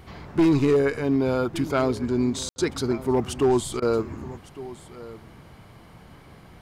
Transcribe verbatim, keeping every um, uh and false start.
being here in uh, two thousand six, I think, for Rob Storr's uh,